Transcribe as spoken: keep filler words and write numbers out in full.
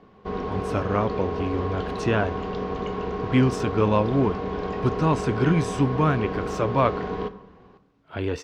Он царапал ее ногтями, бился головой, пытался грызть зубами, как собака. А я